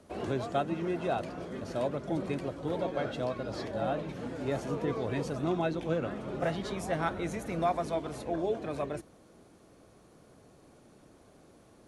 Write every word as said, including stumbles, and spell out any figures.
O resultado é de imediato. Essa obra contempla toda a parte alta da cidade e essas intercorrências não mais ocorrerão. Para a gente encerrar, existem novas obras ou outras obras